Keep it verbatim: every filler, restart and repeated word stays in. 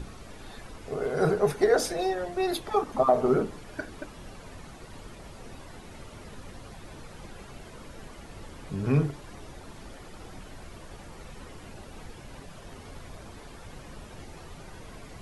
Eu, eu fiquei assim, meio espantado, viu? Uhum.